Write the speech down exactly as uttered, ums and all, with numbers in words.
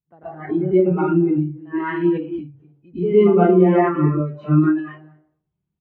bara Idemba mmiri n'ahịa Eke. Idemba mmiri ahụ dị ọcha mana